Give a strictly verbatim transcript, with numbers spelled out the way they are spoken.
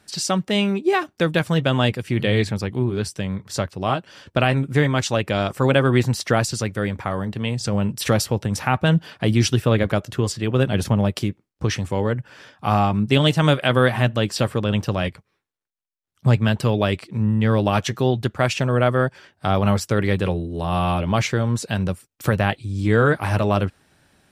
to something, yeah, there have definitely been like a few days where I was like, ooh, this thing sucked a lot. But I'm very much like, uh, for whatever reason, stress is like very empowering to me. So when stressful things happen, I usually feel like I've got the tools to deal with it. And I just want to like keep pushing forward. Um, the only time I've ever had like stuff relating to like, like mental, like neurological depression or whatever, uh, when I was thirty, I did a lot of mushrooms. And the, for that year, I had a lot of